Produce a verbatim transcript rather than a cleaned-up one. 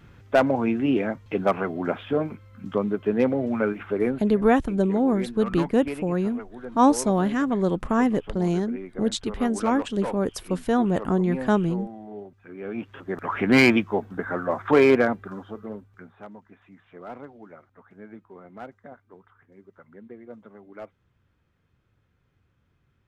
Estamos hoy día en la regulación donde tenemos una diferencia. And a breath of the moors would be good for you. Also, I have a little private plan, which depends largely for its fulfillment on your coming. Había visto que los genéricos, dejarlo afuera, pero nosotros pensamos que si se va a regular los genéricos de marca, los otros genéricos también debieran de regular